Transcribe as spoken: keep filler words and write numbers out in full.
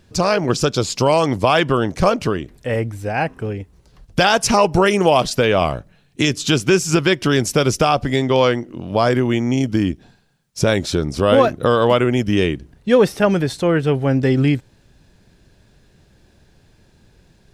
Time we're such a strong, vibrant country. Exactly. That's how brainwashed they are. It's just this is a victory instead of stopping and going, why do we need the sanctions, right? Or, or why do we need the aid? You always tell me the stories of when they leave